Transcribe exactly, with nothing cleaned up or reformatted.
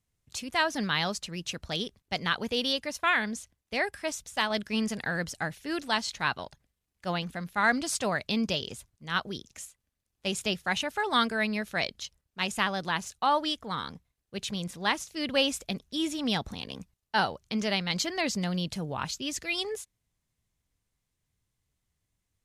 two thousand miles to reach your plate, but not with eighty acres Farms. Their crisp salad greens and herbs are food less traveled, going from farm to store in days, not weeks. They stay fresher for longer in your fridge. My salad lasts all week long, which means less food waste and easy meal planning. Oh, and did I mention there's no need to wash these greens?